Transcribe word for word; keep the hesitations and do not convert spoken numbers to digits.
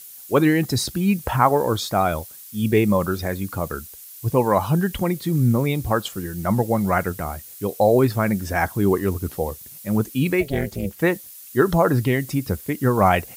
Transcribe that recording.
Whether you're into speed, power, or style, eBay Motors has you covered. With over one hundred twenty-two million parts for your number one ride or die, you'll always find exactly what you're looking for. And with eBay Guaranteed Fit, your part is guaranteed to fit your ride